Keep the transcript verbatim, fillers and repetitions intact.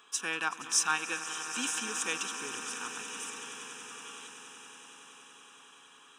und zeige, wie vielfältig Bildungsarbeit ist.